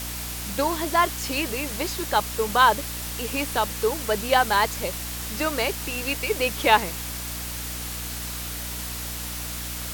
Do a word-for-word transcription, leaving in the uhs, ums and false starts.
ਦੋ ਹਜ਼ਾਰ ਛੇ ਦੇ ਵਿਸ਼ਵ ਕੱਪ ਤੋਂ ਬਾਅਦ ਇਹ ਸਭ ਤੋਂ ਵਧੀਆ ਮੈਚ ਹੈ ਜੋ ਮੈਂ ਟੀਵੀ 'ਤੇ ਦੇਖਿਆ ਹੈ।